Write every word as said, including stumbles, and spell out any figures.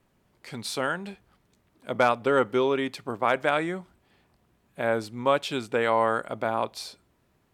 concerned about their ability to provide value as much as they are about